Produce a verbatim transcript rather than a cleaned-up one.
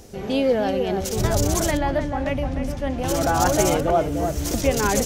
தீவிரவாதிங்க என்ன ஊர்ல இல்லாத பொண்டாட்டி பிடிச்சிட்டு வண்டியா ஆசை ஏதோ அது இப்போ நான்